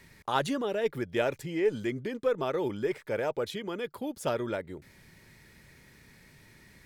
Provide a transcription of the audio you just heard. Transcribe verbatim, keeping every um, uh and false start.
આજે મારા એક વિદ્યાર્થીએ લિંક્ડઇન પર મારો ઉલ્લેખ કર્યા પછી મને ખૂબ સારું લાગ્યું.